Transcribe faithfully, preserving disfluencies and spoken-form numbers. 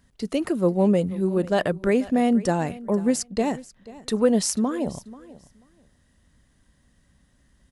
To think of a woman who would let a brave man die or risk death to win a smile.